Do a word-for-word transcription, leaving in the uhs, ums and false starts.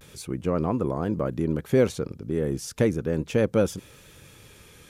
So we join on the line by Dean McPherson, the D A's K Z N chairperson.